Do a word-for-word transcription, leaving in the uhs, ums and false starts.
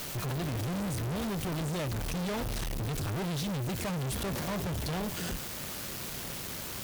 Accorder des remises non autorisées à vos clients et d'être à l'origine d'écarts de stock importants